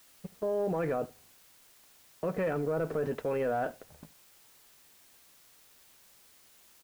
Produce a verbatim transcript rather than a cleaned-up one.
Oh my god. Okay, I'm glad I planted twenty of that.